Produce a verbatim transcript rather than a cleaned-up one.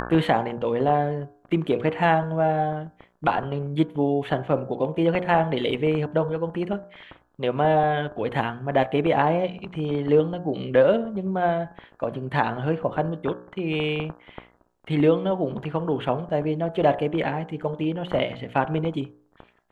từ sáng đến tối là tìm kiếm khách hàng và bán dịch vụ sản phẩm của công ty cho khách hàng để lấy về hợp đồng cho công ty thôi. Nếu mà cuối tháng mà đạt ca pê i ấy, thì lương nó cũng đỡ, nhưng mà có những tháng hơi khó khăn một chút thì thì lương nó cũng thì không đủ sống, tại vì nó chưa đạt ca pê i thì công ty nó sẽ sẽ phạt mình đấy chị.